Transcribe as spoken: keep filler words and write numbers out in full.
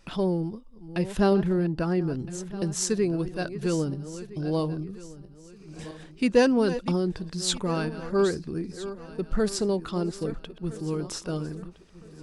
home, I found her in diamonds and sitting with that villain alone. He then went on to describe hurriedly the personal conflict with Lord Steyne.